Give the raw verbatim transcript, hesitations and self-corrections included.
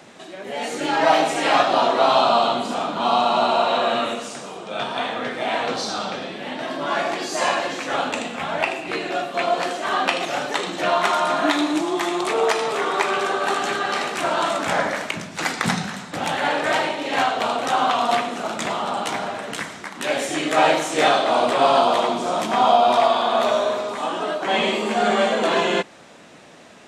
Yes, we raise up our arms, our hearts, the hungry cattle snubbing, and the mighty savage drumming are as beautiful as coming from Saint John. From her, but I write the outlaw wrongs on Mars. Yes, he writes the outlaw wrongs on Mars.